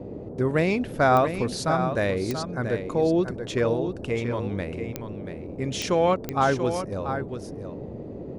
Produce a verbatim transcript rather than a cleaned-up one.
The rain fell for some days, and a cold chill came on me. In short, I was ill.